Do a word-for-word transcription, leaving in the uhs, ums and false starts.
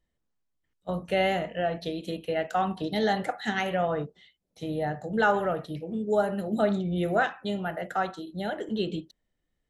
Ok, rồi chị thì kìa con chị nó lên cấp hai rồi thì à, cũng lâu rồi chị cũng quên cũng hơi nhiều nhiều á, nhưng mà để coi chị nhớ được cái gì thì